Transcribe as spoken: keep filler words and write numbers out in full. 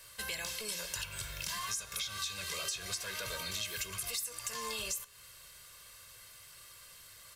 Wybierał i nie dotarł. Zapraszam cię na kolację do Starej Tawerny dziś wieczór. Wiesz co, to nie jest